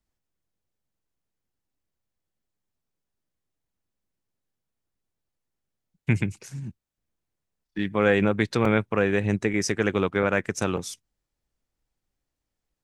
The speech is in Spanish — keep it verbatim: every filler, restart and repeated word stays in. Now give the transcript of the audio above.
Y por ahí no has visto memes por ahí de gente que dice que le coloque brackets a los